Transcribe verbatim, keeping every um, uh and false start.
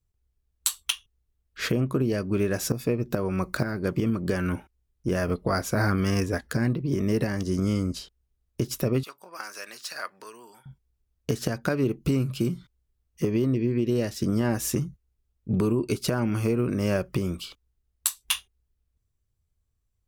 Shenkuru yaguriire Sofa ebitabo mukaaga by'emigano yabikwatsa aha meeza kandi biine erangi nyingi. Ekitabo eky'okubanza nekya bururu, ekya kabiri pinki, ebindi bibiri eya kinyaatsi, bururu ekyaha muheru neya pinki.